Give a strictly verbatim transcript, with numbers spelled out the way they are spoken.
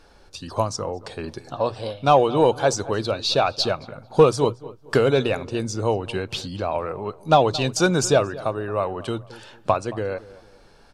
体况是 OK 的 OK， 那我如果开始回转下降了，或者是我隔了两天之后我觉得疲劳了，我那我今天真的是要 recovery ride， 我就把这个